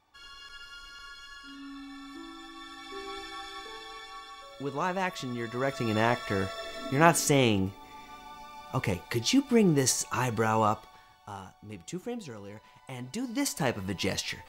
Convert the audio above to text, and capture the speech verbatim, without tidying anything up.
With live action, you're directing an actor. You're not saying, okay, could you bring this eyebrow up uh, maybe two frames earlier and do this type of a gesture?